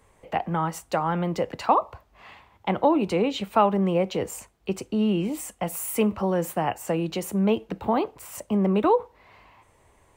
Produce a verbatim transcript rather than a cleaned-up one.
that nice diamond at the top. And all you do is you fold in the edges. It is as simple as that. So you just meet the points in the middle